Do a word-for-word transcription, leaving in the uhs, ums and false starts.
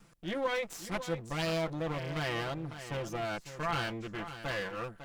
You ain't such a bad little man, says I, trying to be fair.